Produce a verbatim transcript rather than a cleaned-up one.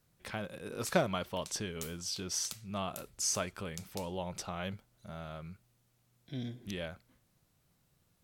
kind of it's kind of my fault too. Is just not cycling for a long time. Um, mm. Yeah.